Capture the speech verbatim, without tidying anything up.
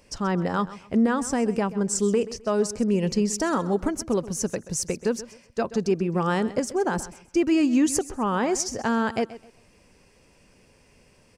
time now, and now say the government's let those communities down. Well, Principal of Pacific Perspectives, Doctor Debbie Ryan, is with us. Debbie, are you surprised uh, at